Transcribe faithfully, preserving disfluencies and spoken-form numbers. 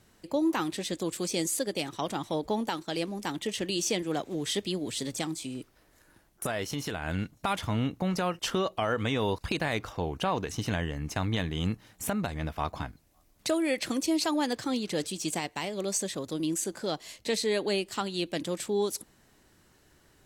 工党支持度出现四个点好转后，工党和联盟党支持率陷入了五十比五十的僵局。在新西兰，搭乘公交车而没有佩戴口罩的新西兰人将面临三百元的罚款。周日，成千上万的抗议者聚集在白俄罗斯首都明斯克，这是为抗议本周初